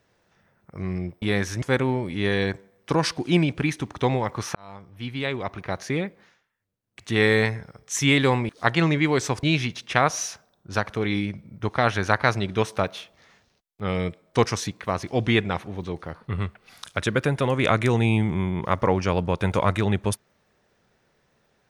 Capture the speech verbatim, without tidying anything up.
Je z Niveru je trošku iný prístup k tomu, ako sa vyvíjajú aplikácie, kde cieľom agilný vývoj sa znížiť čas, za ktorý dokáže zákazník dostať to, čo si kvázi objedná v úvodzovkách. Uh-huh. A tebe tento nový agilný approach alebo tento agilný postup